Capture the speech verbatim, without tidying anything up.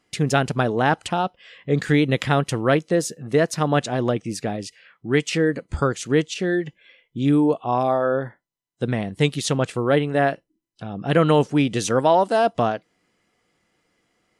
iTunes onto my laptop and create an account to write this. That's how much I like these guys. Richard Perks. Richard, you are the man. Thank you so much for writing that. Um, I don't know if we deserve all of that, but